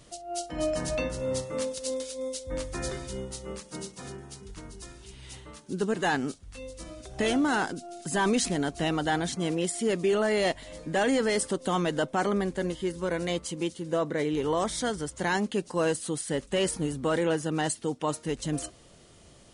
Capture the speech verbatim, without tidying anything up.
Dobar dan. Tema, zamišljena tema današnje emisije bila je da li je vest o tome da parlamentarnih izbora neće biti dobra ili loša za stranke koje su se tesno izborile za mesto u postojećem